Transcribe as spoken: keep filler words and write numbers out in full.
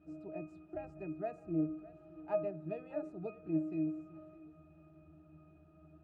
to express the breast milk at the various workplaces